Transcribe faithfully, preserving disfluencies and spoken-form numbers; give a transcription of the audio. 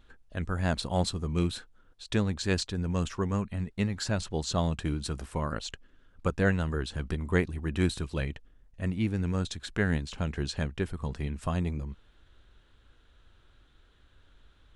and perhaps also the moose, still exist in the most remote and inaccessible solitudes of the forest, but their numbers have been greatly reduced of late, and even the most experienced hunters have difficulty in finding them.